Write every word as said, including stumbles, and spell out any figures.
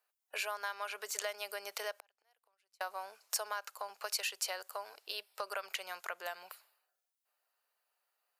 Żona może być dla niego nie tyle partnerką życiową, co matką, pocieszycielką i pogromczynią problemów.